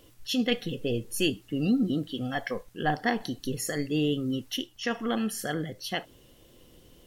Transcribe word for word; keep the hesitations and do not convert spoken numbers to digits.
Chinda kete tse tuni nyingi ngatro lata ki kesa le ngiti choklam sala chak